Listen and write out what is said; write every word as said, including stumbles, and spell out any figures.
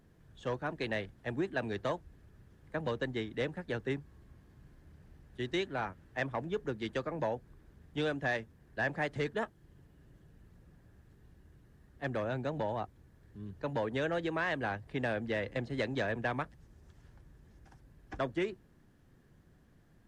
Sổ khám kỳ này em quyết làm người tốt. Cán bộ tên gì để em khắc vào tim. Chỉ tiếc là em không giúp được gì cho cán bộ, nhưng em thề là em khai thiệt đó. Em đội ơn cán bộ ạ. À. ừ. Cán bộ nhớ nói với má em là khi nào em về em sẽ dẫn vợ em ra mắt. Đồng chí,